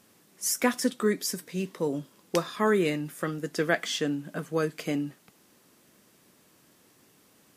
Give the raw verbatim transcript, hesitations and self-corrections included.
Scattered groups of people were hurrying from the direction of Woking.